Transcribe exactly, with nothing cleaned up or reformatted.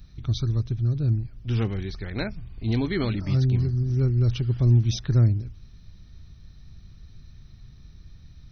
i konserwatywne ode mnie. Dużo bardziej skrajne? I nie mówimy o Libickim. A dlaczego pan mówi skrajne?